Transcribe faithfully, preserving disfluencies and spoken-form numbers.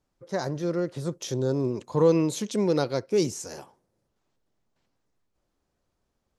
이렇게 안주를 계속 주는 그런 술집 문화가 꽤 있어요.